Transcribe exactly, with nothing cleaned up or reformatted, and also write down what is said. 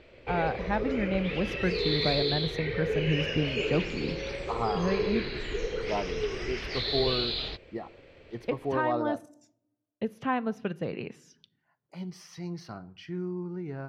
Uh, having your name whispered to you by a menacing person who's being jokey. Uh, right? You... That is. It's before... Yeah. It's before it's a lot of that. It's timeless, but it's eighties. And sing song, Julia.